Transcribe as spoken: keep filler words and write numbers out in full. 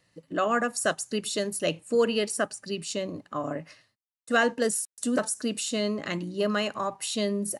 lot of subscriptions like four-year subscription or twelve plus two subscription and E M I options